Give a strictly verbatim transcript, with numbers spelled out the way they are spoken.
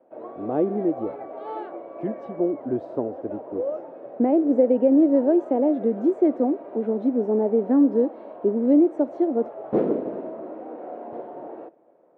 Mail immédiat. Cultivons le sens de l'écoute. Maëlle, vous avez gagné The Voice à l'âge de dix-sept ans. Aujourd'hui, vous en avez vingt-deux et vous venez de sortir votre...